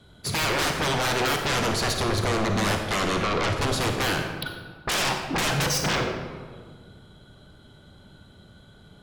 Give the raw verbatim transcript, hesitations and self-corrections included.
It's not likely that an operating system is going to be updated or, or things like that. Well, that's true.